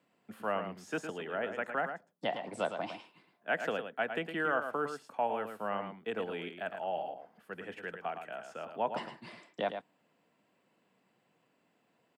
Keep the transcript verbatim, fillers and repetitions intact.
from Sicily, right? Is that correct? Yeah, exactly. Excellent. I think you're our first caller from Italy at all for the history of the podcast, so welcome. Yeah.